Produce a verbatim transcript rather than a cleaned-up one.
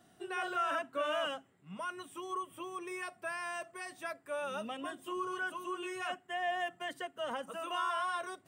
को मंसूर रसूलियत बेशक मंसूर रसूलियत बेशक हसवार